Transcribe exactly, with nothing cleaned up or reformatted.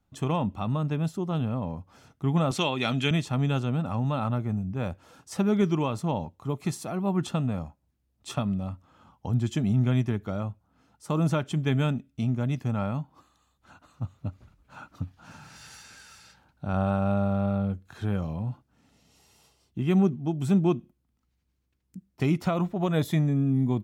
처럼 밤만 되면 쏘다녀요. 그러고 나서 얌전히 잠이나 자면 아무 말 안 하겠는데 새벽에 들어와서 그렇게 쌀밥을 찾네요. 참나, 언제쯤 인간이 될까요? 서른 살쯤 되면 인간이 되나요? 아, 그래요. 이게 뭐, 뭐 무슨 뭐 데이터로 뽑아낼 수 있는 것